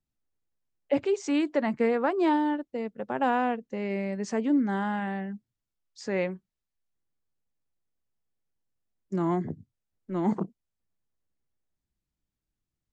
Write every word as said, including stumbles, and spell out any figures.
Es que sí, tenés que bañarte, prepararte, desayunar. Sí, no, no.